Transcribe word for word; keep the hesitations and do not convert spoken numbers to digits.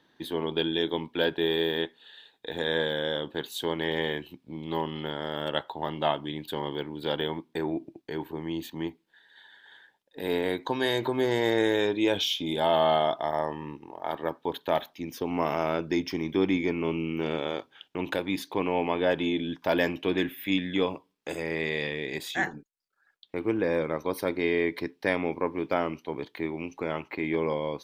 ci sono delle complete eh, persone non eh, raccomandabili, insomma, per usare eu- eu- eufemismi. E come, come riesci a, a- a rapportarti, insomma, a dei genitori che non, eh, non capiscono magari il talento del figlio e, e si... Eh, E quella è una cosa che, che temo proprio tanto perché comunque anche io l'ho